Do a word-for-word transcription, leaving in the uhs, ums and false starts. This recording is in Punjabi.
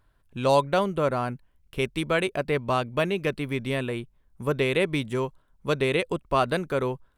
ਲੌਕਡਾਊਨ ਦੌਰਾਨ ਖੇਤੀਬਾੜੀ ਅਤੇ ਬਾਗ਼ਬਾਨੀ ਗਤੀਵਿਧੀਆਂ ਲਈ ਵਧੇਰੇ ਬੀਜੋ, ਵਧੇਰੇ ਉਤਪਾਦਨ ਕਰੋ